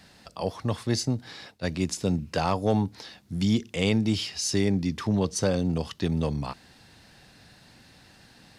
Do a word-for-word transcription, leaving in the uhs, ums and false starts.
auch noch wissen. Da geht es dann darum, wie ähnlich sehen die Tumorzellen noch dem Normal.